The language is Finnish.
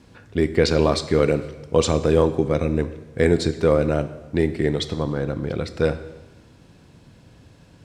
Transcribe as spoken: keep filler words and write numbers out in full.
liikkeeseen laskijoiden osalta jonkun verran, niin ei nyt sitten ole enää niin kiinnostava meidän mielestä. Ja